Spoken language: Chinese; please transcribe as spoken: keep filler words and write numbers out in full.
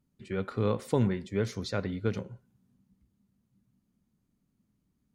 蕨科凤尾蕨属下的一个种。